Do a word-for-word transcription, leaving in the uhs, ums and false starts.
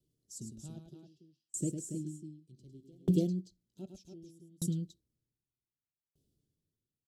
sympathisch, sexy, intelligent, abstoßend,